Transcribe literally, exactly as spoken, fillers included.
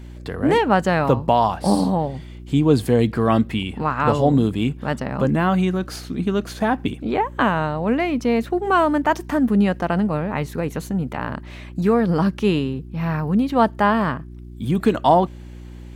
Right? 네, 맞아요. The boss. 오. He was very grumpy wow. the whole movie. 맞아요. But now he looks he looks happy. Yeah. 원래 이제 속마음은 따뜻한 분이었다라는 걸 알 수가 있었습니다. You're lucky. 야, 운이 좋았다. You can all